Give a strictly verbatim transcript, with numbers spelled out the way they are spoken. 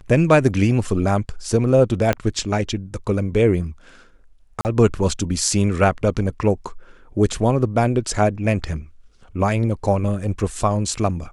Then by the gleam of a lamp, similar to that which lighted the columbarium, Albert was to be seen wrapped up in a cloak which one of the bandits had lent him, lying in a corner in profound slumber.